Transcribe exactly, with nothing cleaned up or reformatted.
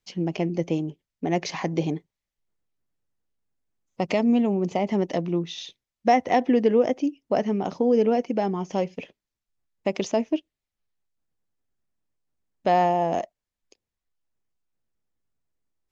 في المكان ده تاني، مالكش حد هنا. فكمل، ومن ساعتها ما تقابلوش. بقى اتقابلوا دلوقتي وقت ما اخوه دلوقتي بقى مع سايفر. فاكر سايفر؟ ف